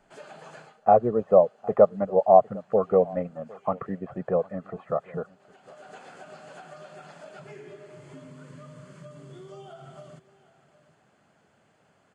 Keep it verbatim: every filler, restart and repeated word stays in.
As a result, the government will often forego maintenance on previously built infrastructure.